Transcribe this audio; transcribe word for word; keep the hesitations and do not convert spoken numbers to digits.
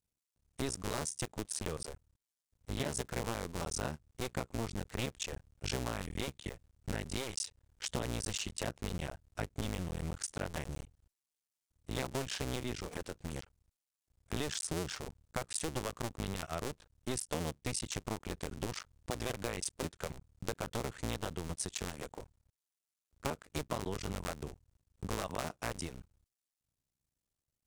Из глаз текут слезы. Я закрываю глаза и как можно крепче сжимаю веки, надеясь, что они защитят меня от неминуемых страданий. Я больше не вижу этот мир. Лишь слышу, как всюду вокруг меня орут и стонут тысячи проклятых душ, подвергаясь пыткам, до которых не додуматься человеку. Как и положено в аду. Глава один.